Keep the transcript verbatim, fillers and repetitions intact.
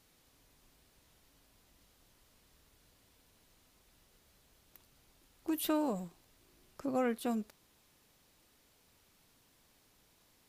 그쵸? 그거를 좀